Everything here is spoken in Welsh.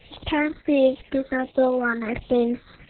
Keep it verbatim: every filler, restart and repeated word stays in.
Caerdydd gyda Dylan erbyn